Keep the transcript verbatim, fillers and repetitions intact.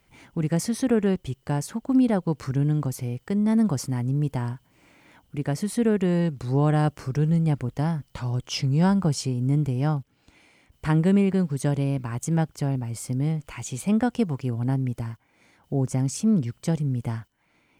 우리가 스스로를 빛과 소금이라고 부르는 것에 끝나는 것은 아닙니다. 우리가 스스로를 무엇라 부르느냐보다 더 중요한 것이 있는데요. 방금 읽은 구절의 마지막 절 말씀을 다시 생각해 보기 원합니다. 오 장 십육 절입니다.